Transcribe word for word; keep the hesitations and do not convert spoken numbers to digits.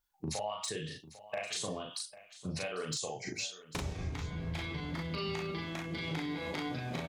vaunted, excellent veteran soldiers.